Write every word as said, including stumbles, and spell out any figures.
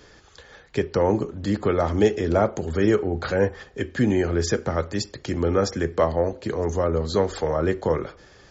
Ketong dit que l'armée est là pour veiller au grain et punir les séparatistes qui menacent les parents qui envoient leurs enfants à l'école.